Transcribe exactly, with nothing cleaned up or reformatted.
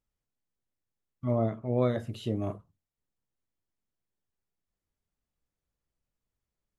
Ouais, ouais, effectivement.